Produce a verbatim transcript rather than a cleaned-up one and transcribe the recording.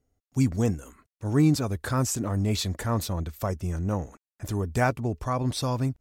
We win them. Marines are the constant our nation counts on to fight the unknown. And through adaptable problem solving,